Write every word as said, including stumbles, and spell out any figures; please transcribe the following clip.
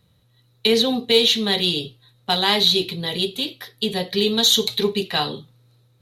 És un peix marí, pelàgic-nerític i de clima subtropical.